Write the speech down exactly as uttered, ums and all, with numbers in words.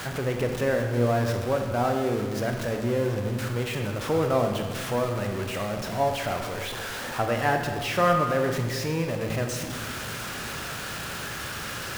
After they get there and realize of what value, exact ideas, and information, and the fuller knowledge of the foreign language are to all travelers, how they add to the charm of everything seen and enhance